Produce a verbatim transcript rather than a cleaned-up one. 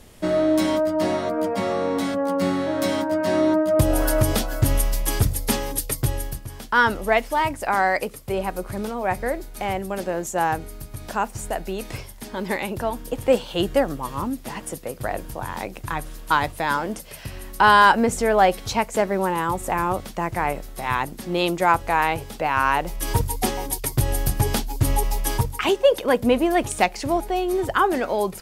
Um, red flags are if they have a criminal record and one of those uh, cuffs that beep on their ankle. If they hate their mom, that's a big red flag, I've, I've found. Uh, Mister like checks everyone else out, that guy, bad. Name drop guy, bad. I think like maybe like sexual things. I'm an old